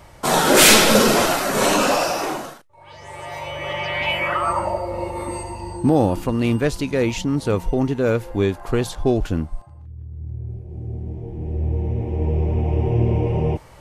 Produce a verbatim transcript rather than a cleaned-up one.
More from the investigations of Haunted Earth with Chris Horton.